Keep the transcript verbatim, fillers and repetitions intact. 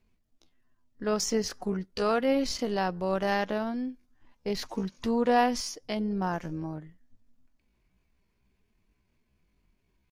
Los escultores elaboraron esculturas en mármol.